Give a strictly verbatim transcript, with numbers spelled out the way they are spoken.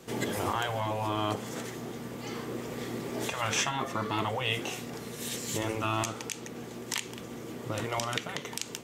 And I will uh, give it a shot for about a week and uh, let you know what I think.